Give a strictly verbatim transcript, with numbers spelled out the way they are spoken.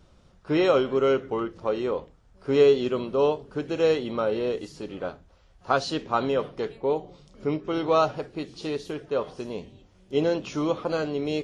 그의 얼굴을 볼 터이요 그의 이름도 그들의 이마에 있으리라. 다시 밤이 없겠고 등불과 햇빛이 쓸데없으니 이는 주 하나님이